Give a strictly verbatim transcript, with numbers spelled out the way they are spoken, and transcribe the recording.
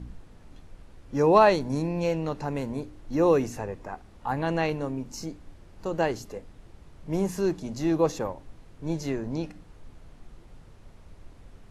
弱い人間のために用意された贖いの道と題して、民数記じゅうご章にじゅうに